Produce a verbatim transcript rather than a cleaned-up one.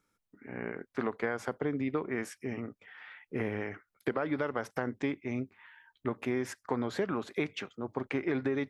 eh, de lo que has aprendido es en, eh, te va a ayudar bastante en lo que es conocer los hechos, ¿no? Porque el derecho